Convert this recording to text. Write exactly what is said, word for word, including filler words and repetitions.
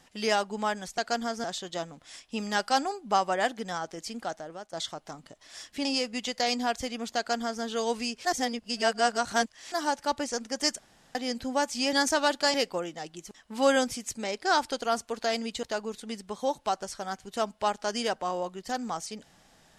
լիագումար նստական հանձնաշրջանում։ Հիմնականում բավարար գնահատեցին կատարված աշխատանքը։ Ֆինանսի եւ բյուջետային հարցերի մշտական հանձնաժողովի Գագախան հատկապես ընդգծեց ընդունված երնանսավարկայեք օրինագիծ, որոնցից մեկը ավտոտրանսպորտային միջոցառումից բխող պատասխանատվության պարտադիր ապահովագրության մասին